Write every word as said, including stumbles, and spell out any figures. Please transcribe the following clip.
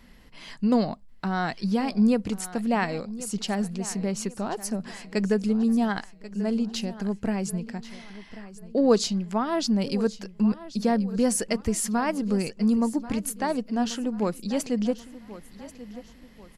Но а, я не представляю а, я не сейчас представляю для себя ситуацию, для когда для меня когда наличие для этого праздника, этого праздника очень важно, очень и вот важно, я и без вот этой свадьбы без не могу представить нашу любовь. Если для